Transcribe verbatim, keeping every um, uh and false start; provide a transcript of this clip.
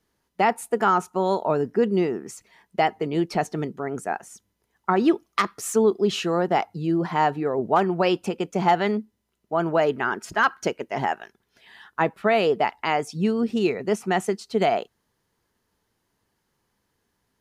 That's the gospel, or the good news, that the New Testament brings us. Are you absolutely sure that you have your one-way ticket to heaven? One-way nonstop ticket to heaven. I pray that as you hear this message today,